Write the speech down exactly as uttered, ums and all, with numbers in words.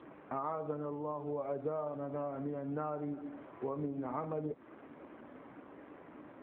أعاذنا الله وأجارنا من النار ومن عمل